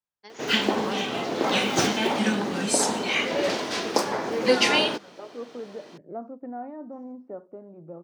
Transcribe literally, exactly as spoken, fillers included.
The train. L'entrepreneuriat donne une certaine liberté